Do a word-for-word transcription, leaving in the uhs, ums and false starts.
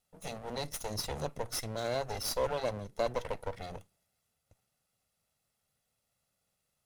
en una extensión aproximada de solo la mitad del recorrido.